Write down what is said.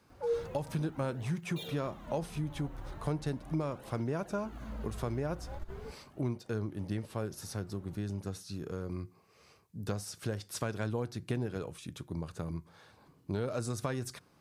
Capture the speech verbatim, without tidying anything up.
Oft findet man YouTube ja auf YouTube Content immer vermehrter und vermehrt. Und ähm, in dem Fall ist es halt so gewesen, dass die ähm, das vielleicht zwei, drei Leute generell auf YouTube gemacht haben. Ne? Also das war jetzt